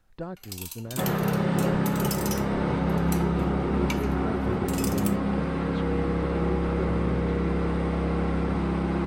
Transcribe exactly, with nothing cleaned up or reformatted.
Doctor was an actor.